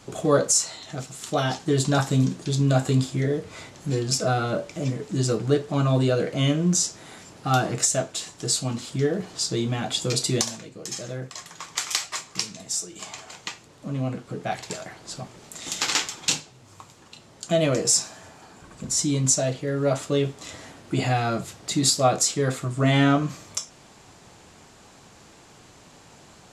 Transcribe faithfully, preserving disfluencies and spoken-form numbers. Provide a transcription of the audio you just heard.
ports have a flat. There's nothing. There's nothing here. There's uh, and there's a lip on all the other ends, uh, except this one here. So you match those two, and then they go together really nicely when you want to put it back together. So, anyways, you can see inside here roughly. We have two slots here for RAM.